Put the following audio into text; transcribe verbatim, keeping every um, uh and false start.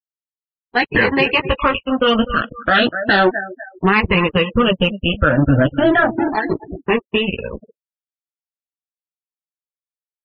Like, and they get the questions all the time, right? So, my thing is I just want to dig deeper and be like, hey, no, I see you.